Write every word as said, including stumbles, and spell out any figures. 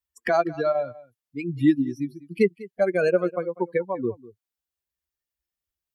caros já vendidos, assim, porque, cara, a galera vai pagar qualquer valor.